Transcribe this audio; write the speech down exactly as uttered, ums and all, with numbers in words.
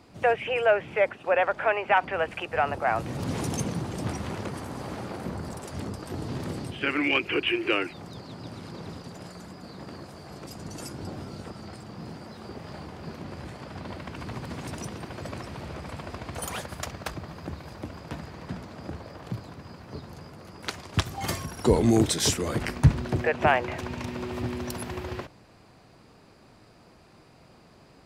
Those Helo six, whatever Coney's after, let's keep it on the ground. seven one touching down. Got a mortar strike. Good find.